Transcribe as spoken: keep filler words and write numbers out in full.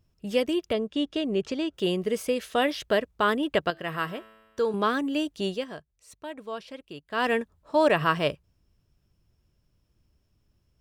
यदि टंकी के निचले केंद्र से फर्श पर पानी टपक रहा है, तो मान लें कि यह स्पड वॉशर के कारण हो रहा है।